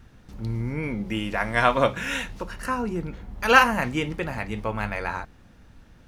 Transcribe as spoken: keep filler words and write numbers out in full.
อืมดีจังครับผมข้าวเย็นแล้วอาหารเย็นนี่เป็นอาหารเย็นประมาณไหนล่ะ